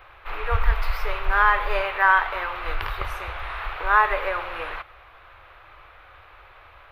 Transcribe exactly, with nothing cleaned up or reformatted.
You don't have to say Ngar E Ra Eungel. Just say Ngar Eungel.